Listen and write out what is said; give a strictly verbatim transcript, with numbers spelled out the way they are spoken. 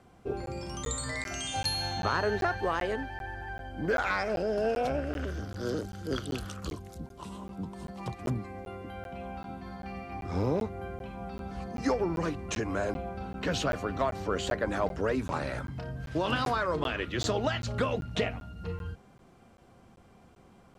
Bottoms up, lion. Huh? You're right, Tin Man. Guess I forgot for a second how brave I am. Well, now I reminded you, so let's go get him.